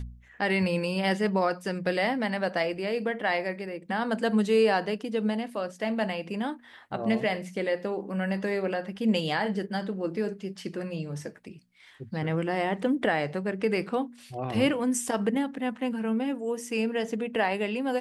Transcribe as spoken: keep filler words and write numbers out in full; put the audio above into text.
अरे नहीं नहीं, ऐसे बहुत सिंपल है, मैंने बता ही दिया, एक बार ट्राई करके देखना। मतलब मुझे याद है कि जब मैंने फर्स्ट टाइम बनाई थी ना अपने हाँ। फ्रेंड्स के लिए, तो उन्होंने तो ये बोला था कि नहीं यार, जितना तू बोलती हो उतनी अच्छी तो नहीं हो सकती। अच्छा। मैंने बोला यार तुम ट्राई तो करके देखो। हाँ हाँ। फिर उन सब ने अपने अपने घरों में वो सेम रेसिपी ट्राई कर ली, मगर